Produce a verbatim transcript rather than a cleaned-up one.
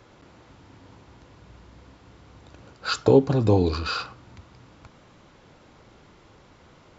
Что продолжишь?